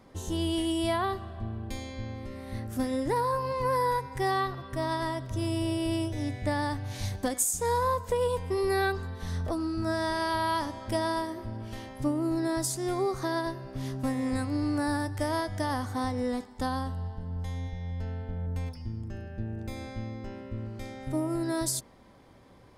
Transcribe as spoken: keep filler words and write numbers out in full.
Hiya, walang makakakita pagsapit ng umaga. Punas luha, walang makakahalata. Punas